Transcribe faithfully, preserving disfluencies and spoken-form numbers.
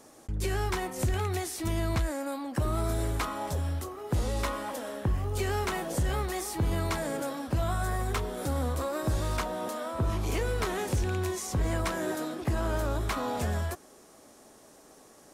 You're meant to miss me when I'm gone. You're meant to miss me when I'm gone. You're meant to miss me when I'm gone.